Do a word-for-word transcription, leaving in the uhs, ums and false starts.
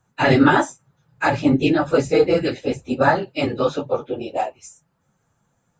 Además, Argentina fue sede del festival en dos oportunidades.